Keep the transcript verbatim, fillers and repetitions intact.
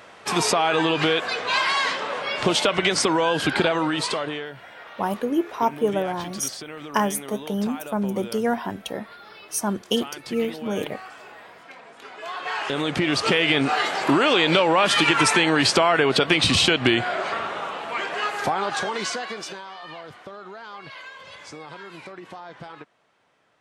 To the side a little bit. Pushed up against the ropes. We could have a restart here. Widely popularized the as the theme from The Deer Hunter some eight years later. Emily Peters-Kagan really in no rush to get this thing restarted, which I think she should be. Final twenty seconds now of our third round. It's the one thirty-five pound.